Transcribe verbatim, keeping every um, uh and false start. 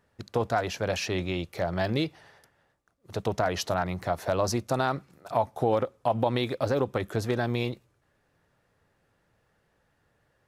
totális vereségéig kell menni, a totális talán inkább fellazítanám, akkor abban még az európai közvélemény